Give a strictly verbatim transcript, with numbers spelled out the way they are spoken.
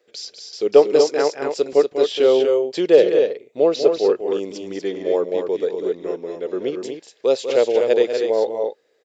So don't miss out and support the show today. More support means meeting more people that you would normally never meet, less travel headaches while